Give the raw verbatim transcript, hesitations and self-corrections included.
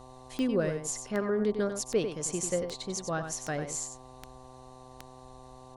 Few words Cameron did not speak as he searched his wife's face.